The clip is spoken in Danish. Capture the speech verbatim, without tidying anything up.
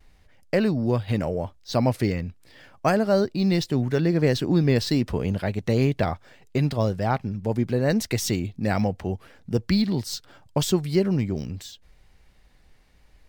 alle uger hen over sommerferien. Og allerede i næste uge, der ligger vi altså ud med at se på en række dage, der ændrede verden, hvor vi blandt andet skal se nærmere på The Beatles og Sovjetunionens